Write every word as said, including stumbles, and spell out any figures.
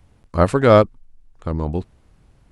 I forgot, I mumbled.